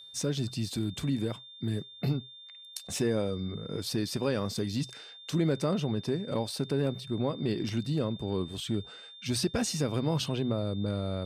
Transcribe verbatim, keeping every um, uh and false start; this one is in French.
Ça, j'utilise tout l'hiver, mais c'est, euh, c'est, c'est vrai, hein, ça existe. Tous les matins, j'en mettais. Alors, cette année, un petit peu moins, mais je le dis, hein, pour, parce que je sais pas si ça a vraiment changé ma, ma,